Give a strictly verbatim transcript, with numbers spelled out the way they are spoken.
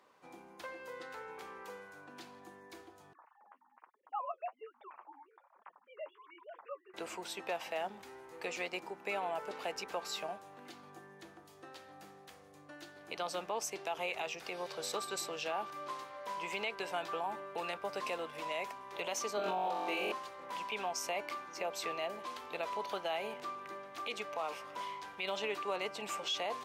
Tofu super ferme que je vais découper en à peu près dix portions. Et dans un bol séparé, ajoutez votre sauce de soja, du vinaigre de vin blanc ou n'importe quel autre vinaigre, de l'assaisonnement O B, du piment sec, c'est optionnel, de la poudre d'ail et du poivre. Mélangez le tout à l'aide d'une fourchette